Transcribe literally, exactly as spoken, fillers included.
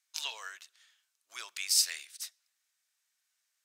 Lord will be saved.